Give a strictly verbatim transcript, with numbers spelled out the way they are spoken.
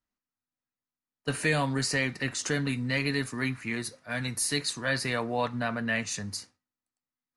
The film received extremely negative reviews, earning six Razzie Award nominations.